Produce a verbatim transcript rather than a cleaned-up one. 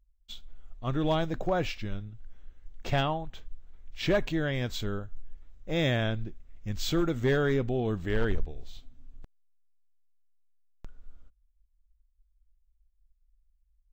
underline the question, count, check your answer, and insert a variable or variables.